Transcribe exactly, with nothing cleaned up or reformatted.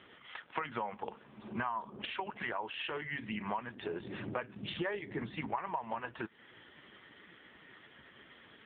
For example, now shortly I'll show you the monitors, but here you can see one of my monitors